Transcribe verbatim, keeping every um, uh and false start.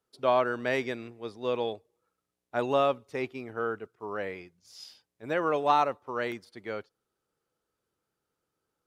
daughter, Megan, was little, I loved taking her to parades. And there were a lot of parades to go to.